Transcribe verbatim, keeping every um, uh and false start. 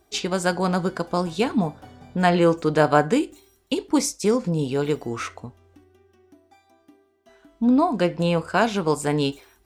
овечьего загона выкопал яму, налил туда воды и пустил в нее лягушку. Много дней ухаживал за ней,